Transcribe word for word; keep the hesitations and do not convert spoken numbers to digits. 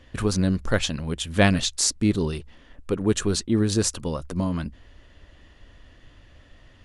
It was an impression which vanished speedily, but which was irresistible at the moment.